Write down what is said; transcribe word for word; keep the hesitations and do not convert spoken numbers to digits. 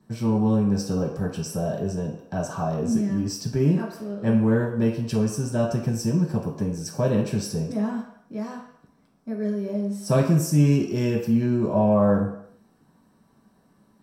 willingness to like purchase that isn't as high as yeah. it used to be. Absolutely. And we're making choices not to consume a couple things. It's quite interesting. Yeah, yeah, it really is. So I can see if you are